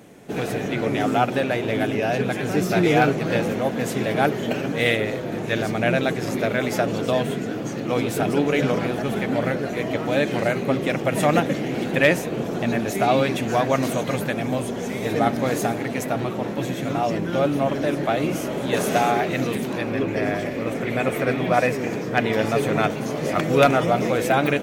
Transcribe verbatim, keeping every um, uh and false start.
Pues digo, ni hablar de la ilegalidad en la que se estaría, desde luego que es ilegal, eh, de la manera en la que se está realizando. Dos, lo insalubre y los riesgos que, corre, que, que puede correr cualquier persona. Y tres, en el estado de Chihuahua nosotros tenemos el banco de sangre que está mejor posicionado en todo el norte del país y está en los, en el, eh, los primeros tres lugares a nivel nacional. Acudan al banco de sangre.